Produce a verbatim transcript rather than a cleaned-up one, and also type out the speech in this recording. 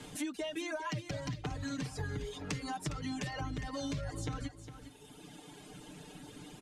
If you can't be right, I do the same thing. I told you that I never would. I told you.